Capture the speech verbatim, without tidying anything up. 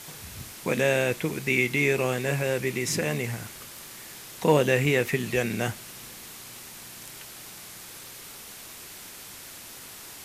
ولا تؤذي جيرانها بلسانها قال هي في الجنة.